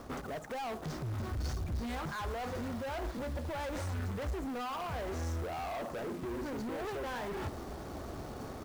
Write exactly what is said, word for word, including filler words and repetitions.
Let's go. Ma'am, I love what you've done with the place. This is nice. Oh, thank you. This is really nice.